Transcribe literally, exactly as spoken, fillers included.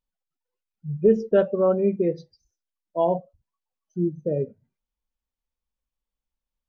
"This pepperoni tastes off," she said.